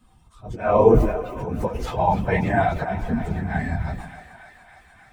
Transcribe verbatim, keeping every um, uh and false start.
ครับแล้วผมปวดท้องไปเนี่ยอาการเป็นยังไงครับ